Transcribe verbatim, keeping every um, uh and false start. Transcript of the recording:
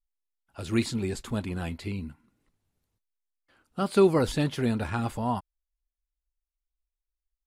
as recently as twenty nineteen. That's over a century and a half on.